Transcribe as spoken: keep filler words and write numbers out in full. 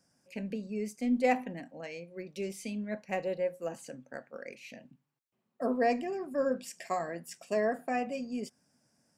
can be used indefinitely, reducing repetitive lesson preparation. Irregular verbs cards clarify the use